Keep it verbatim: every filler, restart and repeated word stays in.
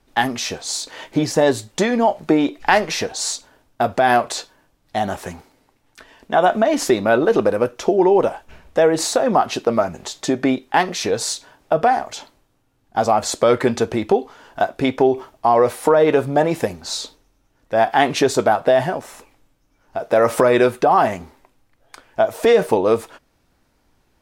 anxious. He says, do not be anxious about anything. Now that may seem a little bit of a tall order. There is so much at the moment to be anxious about. As I've spoken to people, uh, people are afraid of many things. They're anxious about their health. Uh, they're afraid of dying. Uh, fearful of